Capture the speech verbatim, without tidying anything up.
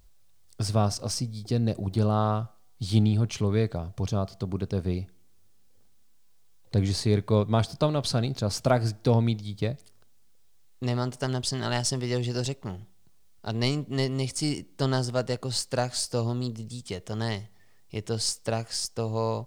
z vás asi dítě neudělá jinýho člověka. Pořád to budete vy. Takže si, Jirko, máš to tam napsaný? Třeba strach z toho mít dítě? Nemám to tam napsané, ale já jsem věděl, že to řeknu. A ne, ne, nechci to nazvat jako strach z toho mít dítě, to ne. Je to strach z toho